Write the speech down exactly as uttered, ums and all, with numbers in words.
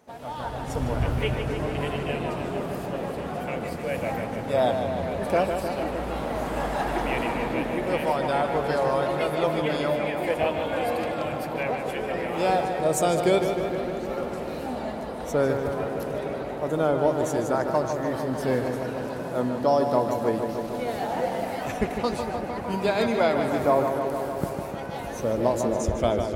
Somewhere. Yeah. Okay. We'll find out. We'll be all right. We've got a lovely New York. Yeah, that sounds good. So, I don't know what this is. Our contribution to um, Guide Dogs Week. You can get anywhere with your dog. So lots and lots of crowds.